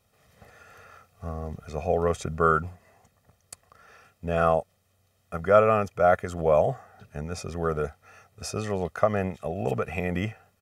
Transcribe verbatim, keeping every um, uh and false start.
um, as a whole roasted bird. Now, I've got it on its back as well, and this is where the, the scissors will come in a little bit handy